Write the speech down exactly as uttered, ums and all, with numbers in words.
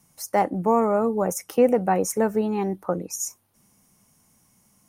that Boro was killed by Slovenian police.